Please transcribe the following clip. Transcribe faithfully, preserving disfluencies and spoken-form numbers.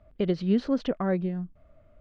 It is useless to argue.